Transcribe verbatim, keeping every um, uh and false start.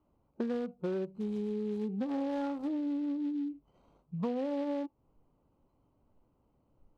Le petit Mary, bon